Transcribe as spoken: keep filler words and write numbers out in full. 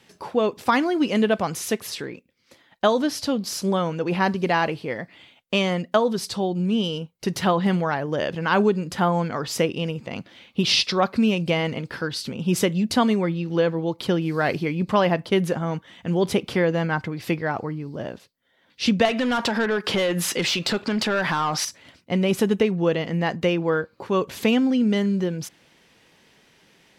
Quote, finally, we ended up on sixth street. Elvis told Sloan that we had to get out of here. And Elvis told me to tell him where I lived, and I wouldn't tell him or say anything. He struck me again and cursed me. He said, you tell me where you live or we'll kill you right here. You probably have kids at home and we'll take care of them after we figure out where you live. She begged them not to hurt her kids if she took them to her house, and they said that they wouldn't and that they were, quote, family men themselves.